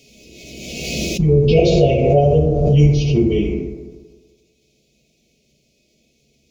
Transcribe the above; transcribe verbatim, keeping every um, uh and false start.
You're just like Robin used to be.